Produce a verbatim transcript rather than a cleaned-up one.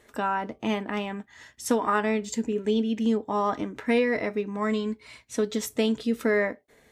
God, and I am so honored to be leading you all in prayer every morning. So just thank you for